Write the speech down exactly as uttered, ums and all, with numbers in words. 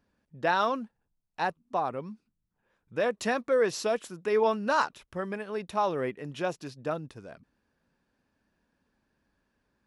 Down at bottom, their temper is such that they will not permanently tolerate injustice done to them.